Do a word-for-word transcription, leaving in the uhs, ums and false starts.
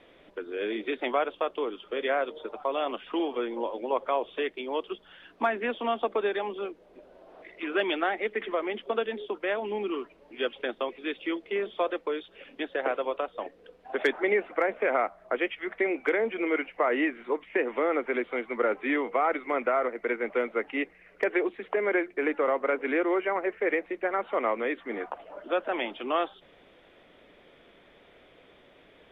Quer dizer, existem vários fatores, o feriado que você está falando, chuva em algum local, seca em outros, mas isso nós só poderemos examinar efetivamente quando a gente souber o número de abstenção que existiu, que só depois de encerrada a votação. Perfeito. Ministro, para encerrar, a gente viu que tem um grande número de países observando as eleições no Brasil, vários mandaram representantes aqui. Quer dizer, o sistema eleitoral brasileiro hoje é uma referência internacional, não é isso, ministro? Exatamente. Nós